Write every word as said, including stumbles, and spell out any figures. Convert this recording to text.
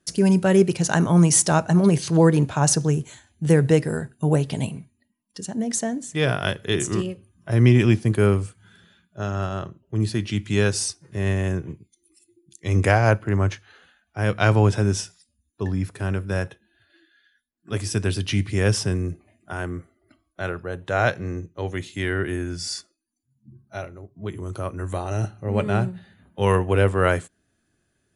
rescue anybody because I'm only stop. I'm only thwarting possibly their bigger awakening. Does that make sense? Yeah, it, it, I immediately think of uh, when you say G P S and and God, pretty much. I, I've always had this belief, kind of, that, like you said, there's a G P S and I'm at a red dot, and over here is, I don't know what you want to call it, nirvana or whatnot, mm. or whatever I